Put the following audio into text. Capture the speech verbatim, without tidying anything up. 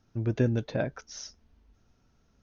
within the texts.